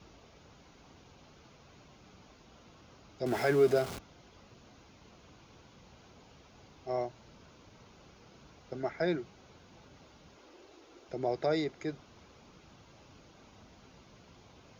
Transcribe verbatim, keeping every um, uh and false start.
طب ما حلو ده. اه. طب ما حلو. طب ما هو طيب كده.